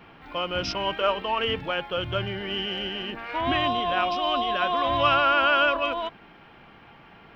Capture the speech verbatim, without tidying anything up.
Comme chanteur dans les boîtes de nuit, mais ni l'argent ni la gloire